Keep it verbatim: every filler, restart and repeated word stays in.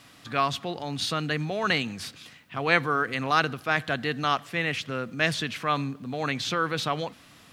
Gospel on Sunday mornings. However, in light of the fact I did not finish the message from the morning service, I want